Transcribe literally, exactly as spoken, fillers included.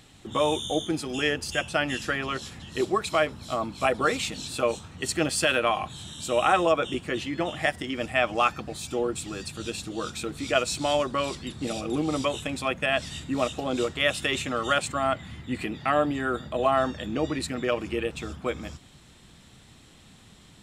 the boat, opens the lid, steps on your trailer. It works by um, vibration, so it's going to set it off. So I love it because you don't have to even have lockable storage lids for this to work. So if you got a smaller boat, you know, aluminum boat, things like that, you want to pull into a gas station or a restaurant, you can arm your alarm and nobody's going to be able to get at your equipment.